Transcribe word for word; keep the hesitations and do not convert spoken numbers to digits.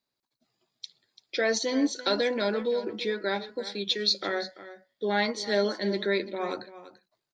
Dresden's other notable geographical features are Blind Hill and the Great Bog.